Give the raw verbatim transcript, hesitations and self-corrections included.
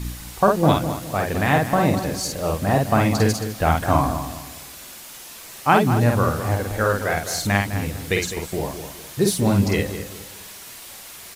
Part one by the Mad Scientist of mad scientist dot com. I've never had a paragraph smack me in the face before. This one did.